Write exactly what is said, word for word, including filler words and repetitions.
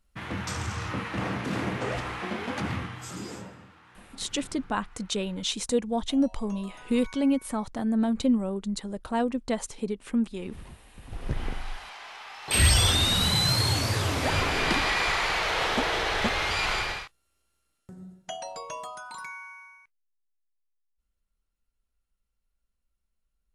Drifted back to Jane as she stood watching the pony hurtling itself down the mountain road until the cloud of dust hid it from view.